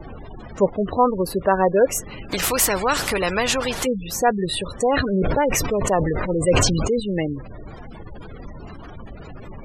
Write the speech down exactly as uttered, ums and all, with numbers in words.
Pour comprendre ce paradoxe, il faut savoir que la majorité du sable sur Terre n'est pas exploitable pour les activités humaines.